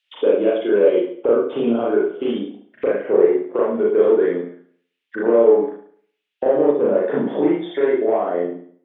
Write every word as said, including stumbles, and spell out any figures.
said yesterday, thirteen hundred feet essentially from the building, drove almost in a complete straight line